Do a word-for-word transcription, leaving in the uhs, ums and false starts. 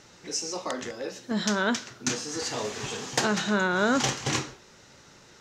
This is a hard drive. Uh-huh. And this is a television. Uh-huh.